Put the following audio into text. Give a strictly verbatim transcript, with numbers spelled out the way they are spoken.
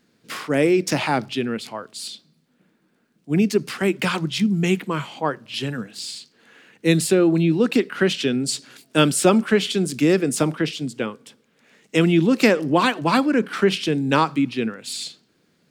pray to have generous hearts. We need to pray, God, would you make my heart generous? And so when you look at Christians, um, some Christians give and some Christians don't. And when you look at why, why would a Christian not be generous?